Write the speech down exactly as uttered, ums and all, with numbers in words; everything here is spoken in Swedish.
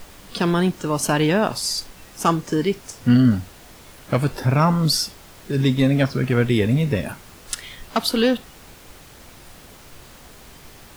kan man inte vara seriös samtidigt. Mm. Ja, för trams, det ligger en ganska mycket värdering i det. Absolut.